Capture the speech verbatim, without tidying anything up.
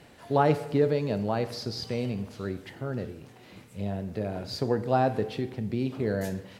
life-giving and life-sustaining for eternity. And uh, so we're glad that you can be here. And